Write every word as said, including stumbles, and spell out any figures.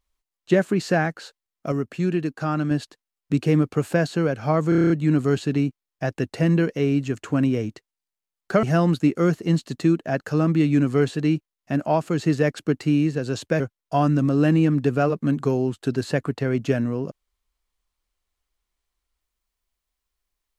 Jeffrey Sachs, a reputed economist, became a professor at Harvard University at the tender age of twenty-eight. Currently helms the Earth Institute at Columbia University and offers his expertise as a specialist on the Millennium Development Goals to the Secretary General.